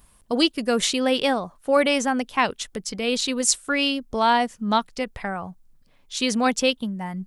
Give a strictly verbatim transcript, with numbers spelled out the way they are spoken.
A week ago she lay ill, four days on the couch, but today she was free, blithe, mocked at peril. She is more taking then,